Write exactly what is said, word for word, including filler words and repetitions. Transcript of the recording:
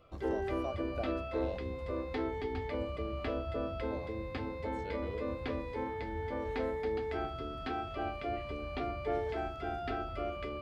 fucking thanks, bro.